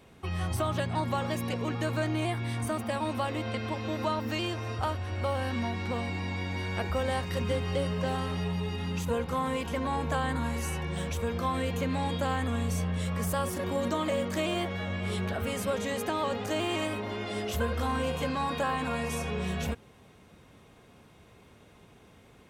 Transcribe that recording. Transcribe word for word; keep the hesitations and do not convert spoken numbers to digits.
Sans gêne, on va le rester ou le devenir. Sans terre, on va lutter pour pouvoir vivre. Ah, bohème, mon pote. La colère crée des détails. J'veux le grand huit, les montagnes russes. J'veux le grand huit, les montagnes russes. Que ça secoue dans les tripes. Que la vie soit juste un road trip. J'veux le grand huit, les montagnes russes.